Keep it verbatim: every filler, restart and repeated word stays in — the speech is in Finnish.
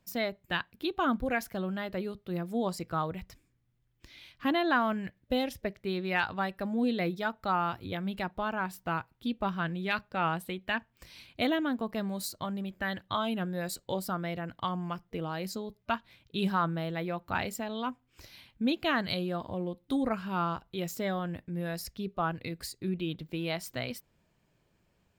se, että Kipa on pureskellut näitä juttuja vuosikaudet. Hänellä on perspektiiviä vaikka muille jakaa, ja mikä parasta, Kipahan jakaa sitä. Elämänkokemus on nimittäin aina myös osa meidän ammattilaisuutta, ihan meillä jokaisella. Mikään ei ole ollut turhaa, ja se on myös Kipan yksi ydinviesteistä.